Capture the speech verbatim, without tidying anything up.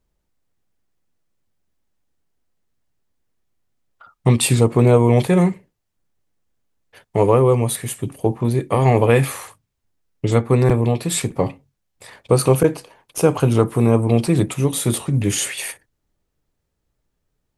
Un petit japonais à volonté, là? En vrai, ouais, moi, ce que je peux te proposer. Ah, en vrai, pff, japonais à volonté, je sais pas. Parce qu'en fait, tu sais, après le japonais à volonté, j'ai toujours ce truc de je suis.